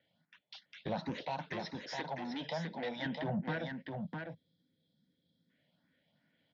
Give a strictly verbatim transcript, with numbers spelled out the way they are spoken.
Las dos partes se comunican mediante un par, un par